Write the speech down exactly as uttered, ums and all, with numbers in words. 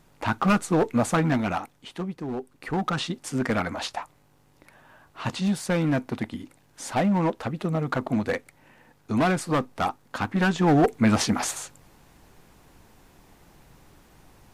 托発をなさりながら人々を教化し続けられました。はちじゅっさいになった時、最後の旅となる覚悟で生まれ育ったカピラ城を目指します。